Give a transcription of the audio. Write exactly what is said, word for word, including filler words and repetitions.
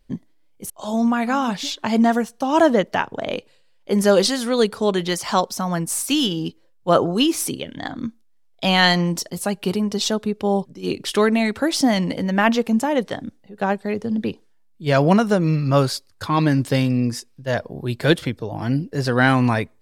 It's, oh my gosh, I had never thought of it that way. And so it's just really cool to just help someone see what we see in them. And it's like getting to show people the extraordinary person and the magic inside of them, who God created them to be. Yeah, one of the most common things that we coach people on is around like